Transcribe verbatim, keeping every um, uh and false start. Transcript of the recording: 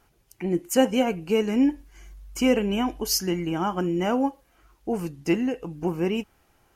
Netta d iɛeggalen n tirni uslelli aɣelnaw, ubeddel n ubrid.